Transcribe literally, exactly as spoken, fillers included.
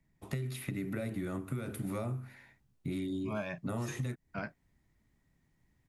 mortel qui fait des blagues un peu à tout va. Et Ouais, non, je suis d'accord. ouais.